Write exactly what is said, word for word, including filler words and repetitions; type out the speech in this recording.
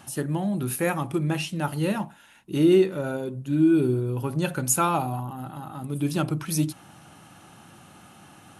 essentiellement de faire un peu machine arrière et euh, de euh, revenir comme ça à un, à un mode de vie un peu plus équilibré.